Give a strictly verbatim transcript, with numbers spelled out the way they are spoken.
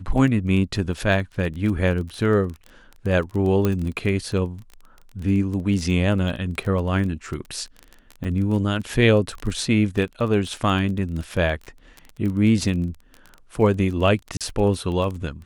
pointed me to the fact that you had observed that rule in the case of the Louisiana and Carolina troops, and you will not fail to perceive that others find in the fact a reason for the like disposal of them.